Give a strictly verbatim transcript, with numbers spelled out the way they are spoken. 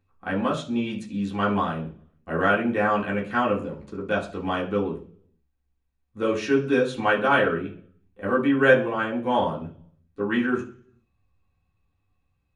I must needs ease my mind by writing down an account of them to the best of my ability. Though should this, my diary, ever be read when I am gone, the readers